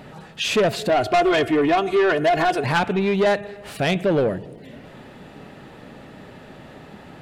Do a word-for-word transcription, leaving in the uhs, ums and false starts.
shifts to us. By the way, if you're young here and that hasn't happened to you yet, thank the Lord.